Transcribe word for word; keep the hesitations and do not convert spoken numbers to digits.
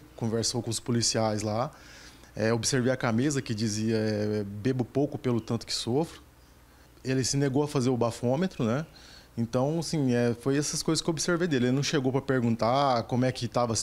conversou com os policiais lá. É, observei a camisa que dizia é, bebo pouco pelo tanto que sofro. Ele se negou a fazer o bafômetro, né? Então, assim, é, foi essas coisas que eu observei dele. Ele não chegou para perguntar como é que estava